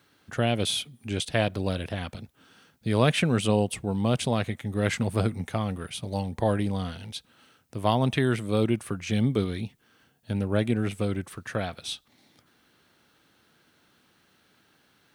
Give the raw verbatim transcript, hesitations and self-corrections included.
Travis just had to let it happen. The election results were much like a congressional vote in Congress along party lines. The volunteers voted for Jim Bowie, and the regulars voted for Travis.